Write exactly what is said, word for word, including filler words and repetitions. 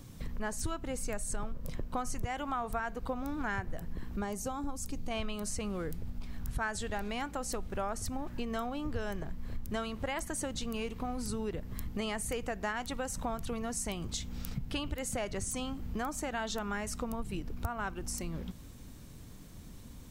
Na sua apreciação, considera o malvado como um nada, mas honra os que temem o Senhor. Faz juramento ao seu próximo e não o engana. Não empresta seu dinheiro com usura, nem aceita dádivas contra o inocente. Quem procede assim não será jamais comovido. Palavra do Senhor.